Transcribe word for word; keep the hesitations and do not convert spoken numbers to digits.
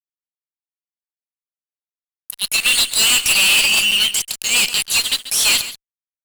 Aunque no lo pueda creer, el nivel de tragedia. Aquí una mujer